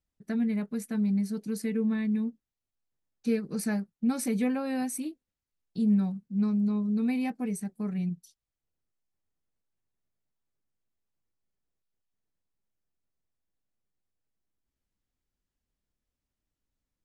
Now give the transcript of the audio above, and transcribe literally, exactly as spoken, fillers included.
De esta manera, pues también es otro ser humano que, o sea, no sé, yo lo veo así y no, no, no, no me iría por esa corriente.